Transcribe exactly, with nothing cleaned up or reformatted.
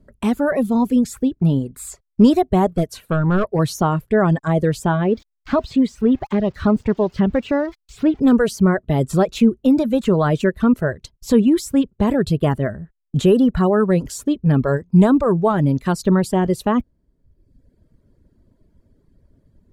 ever-evolving sleep needs. Need a bed that's firmer or softer on either side? Helps you sleep at a comfortable temperature? Sleep Number smart beds let you individualize your comfort, so you sleep better together. J D Power ranks Sleep Number number one in customer satisfaction.